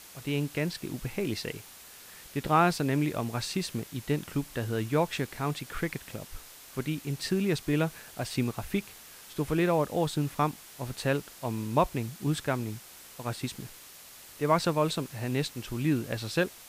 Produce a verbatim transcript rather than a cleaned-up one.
og det er en ganske ubehagelig sag. Det drejer sig nemlig om racisme i den klub, der hedder Yorkshire County Cricket Club, fordi en tidligere spiller, Asim Rafiq, stod for lidt over et år siden frem og fortalte om mobning, udskamning og racisme. Det var så voldsomt, at han næsten tog livet af sig selv